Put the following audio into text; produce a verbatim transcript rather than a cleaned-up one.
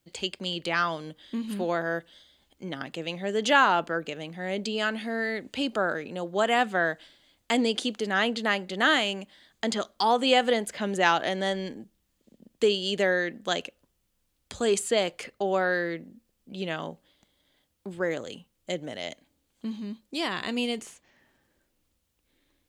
take me down mm-hmm. for not giving her the job or giving her a D on her paper, you know, whatever. And they keep denying, denying, denying until all the evidence comes out, and then they either like play sick or, you know, rarely admit it. Mm-hmm. Yeah. I mean, it's,